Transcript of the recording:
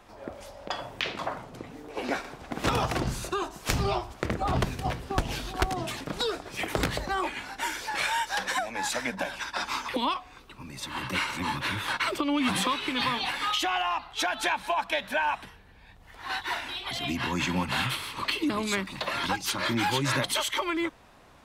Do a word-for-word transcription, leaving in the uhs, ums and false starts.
Suck a dick. What? You want me to suck your dick? I don't know what you're talking about. Shut up! Shut your fucking trap! Is it wee boys you want, huh? Fucking hell, man. You ain't sucking wee boys' dick. Just come in here.